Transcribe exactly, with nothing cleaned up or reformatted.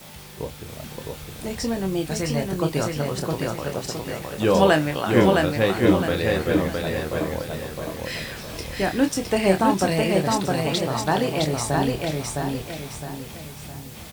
Eikö se mennyt miitä silleen, että kotiotteluista kotiotteluista kotiotteluista? Molemmilla. Molemmilla. Kyllä, pelipeliä ja pelipeliä. Ja nyt sitten hei Tampereen Tampereen välierissä välierissä